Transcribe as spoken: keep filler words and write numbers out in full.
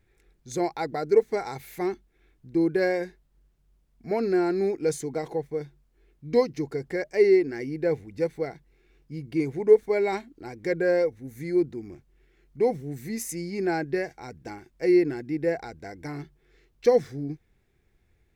zɔ agbadroƒe afã do ɖe mɔnea nu le sogakɔƒe, do dzokeke eye nàyi ɖe ʋudzeƒea, yi gɛ ʋuɖoƒe la nàge ɖe ʋuviwo dome, ɖo ʋuvi si yina ɖe adã eye nàɖi ɖe adã gã, tsɔ ʋu